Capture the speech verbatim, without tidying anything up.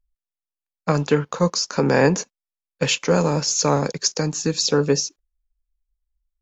Under Cook's command, "Estrella" saw extensive service.